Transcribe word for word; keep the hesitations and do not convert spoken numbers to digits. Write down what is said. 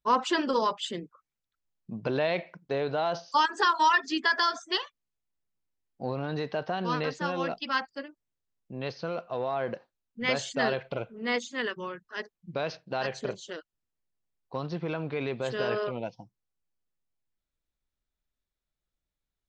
Option दो, option. Black Devdas. कौन सा अवार्ड जीता था उसने? उन्होंने जीता था कौन सा नेशनल अवार्ड की बात करें? National award best national director. National award. Best अच्छा डायरेक्टर अच्छा कौन सी फिल्म के लिए बेस्ट डायरेक्टर अच्छा। मिला था?